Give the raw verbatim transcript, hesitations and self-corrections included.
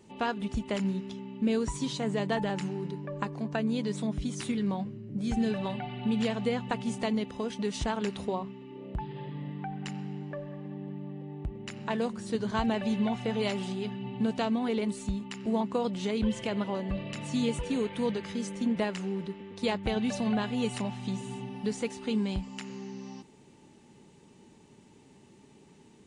pape du Titanic, mais aussi Shahzada Davood, accompagné de son fils Sulman, dix-neuf ans, milliardaire pakistanais proche de Charles trois. Alors que ce drame a vivement fait réagir, notamment Ellen C, ou encore James Cameron, T S T autour de Christine Davood, qui a perdu son mari et son fils, de s'exprimer.